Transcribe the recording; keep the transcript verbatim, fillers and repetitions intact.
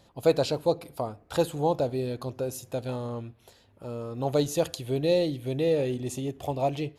En fait, à chaque fois, que- enfin, très souvent, t'avais, quand t'as- si tu avais un, un envahisseur qui venait, il venait, euh, il essayait de prendre Alger.